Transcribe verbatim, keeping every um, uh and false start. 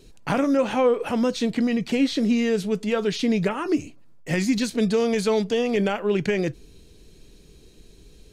I don't know how, how much in communication he is with the other Shinigami. Has he just been doing his own thing and not really paying attention?